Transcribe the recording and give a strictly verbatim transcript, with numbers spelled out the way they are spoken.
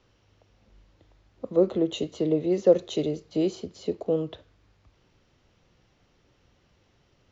выключи телевизор через десять секунд